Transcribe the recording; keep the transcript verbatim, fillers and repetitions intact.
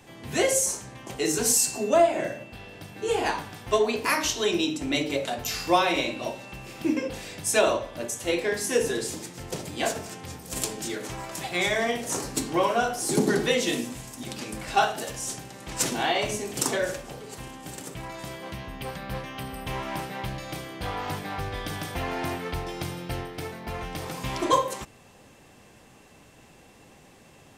This is a square. Yeah, but we actually need to make it a triangle. So, let's take our scissors. Yep. With your parents' grown-up supervision, you can cut this nice and carefully.